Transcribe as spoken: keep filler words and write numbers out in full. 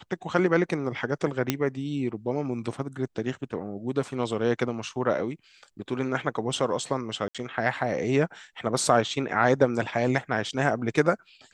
وخلي بالك ان الحاجات الغريبه دي ربما منذ فجر التاريخ بتبقى موجوده. في نظريه كده مشهوره قوي بتقول ان احنا كبشر اصلا مش عايشين حياه حقيقيه، احنا بس عايشين اعاده من الحياه اللي احنا عشناها قبل كده.